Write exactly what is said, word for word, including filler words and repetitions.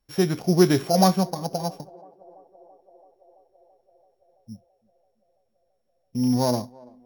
J'essaie de trouver des formations par rapport à ça. Voilà.